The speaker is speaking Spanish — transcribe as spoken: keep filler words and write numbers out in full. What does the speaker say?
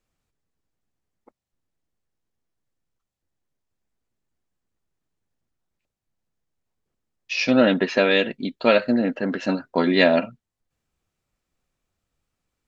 Yo no la empecé a ver y toda la gente me está empezando a spoilear.